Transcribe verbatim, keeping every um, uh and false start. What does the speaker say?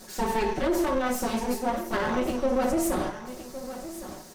sofrer transformações em sua forma e composição.